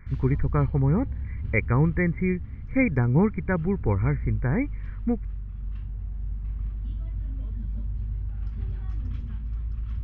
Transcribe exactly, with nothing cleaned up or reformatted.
কৰি থকাৰ সময়ত একাউণ্টেন্সিৰ সেই ডাঙৰ কিতাপবোৰ পঢ়াৰ চিন্তাই মোক